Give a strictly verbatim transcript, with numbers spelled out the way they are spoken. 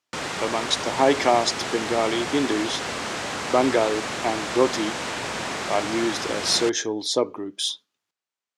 Amongst the high caste Bengali Hindus, Bangal and Dhoti are used as social subgroups.